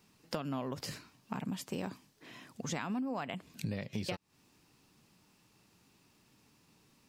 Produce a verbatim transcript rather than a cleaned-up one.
on ollut varmasti jo useamman vuoden. Ne isot.